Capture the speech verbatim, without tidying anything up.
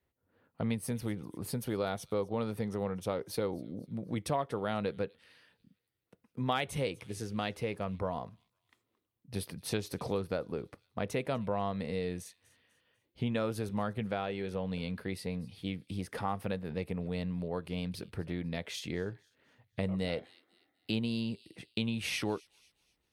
I mean, since we since we last spoke, one of the things I wanted to talk, so we talked around it, but my take, this is my take on Braum, just to, just to close that loop. My take on Braum is he knows his market value is only increasing. He he's confident that they can win more games at Purdue next year, and okay. that any any short